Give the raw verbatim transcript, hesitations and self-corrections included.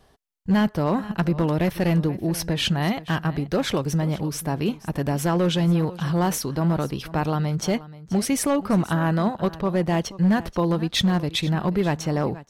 Na to, aby bolo referendum úspešné a aby došlo k zmene ústavy, a teda založeniu hlasu domorodých v parlamente, musí slovkom áno odpovedať nadpolovičná väčšina obyvateľov.